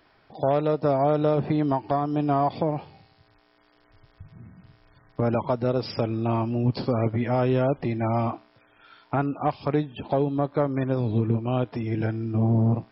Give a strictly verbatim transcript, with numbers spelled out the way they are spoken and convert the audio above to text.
قال تعالى في مقام آخر وَلَقَدْ أَرْسَلْنَا مُوسَى بِآيَاتِنَا أَنْ أَخْرِجْ قَوْمَكَ مِنَ الظُّلُمَاتِ إِلَى النُّورِ